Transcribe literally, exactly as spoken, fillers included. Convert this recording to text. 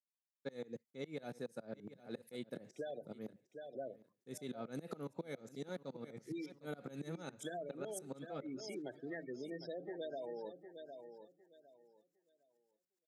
el skate gracias al, al Skate tres. Claro, también. Claro, claro. Sí, sí, lo aprendes con un juego, si no es como que sí, no lo aprendes más. Claro, no, un montón. Claro, sí, imagínate, en esa época era vos.